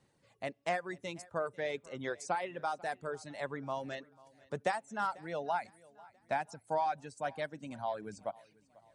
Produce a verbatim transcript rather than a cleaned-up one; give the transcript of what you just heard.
and everything's perfect and you're excited about that person every moment. But that's not real life. That's a fraud, just like everything in Hollywood is a fraud.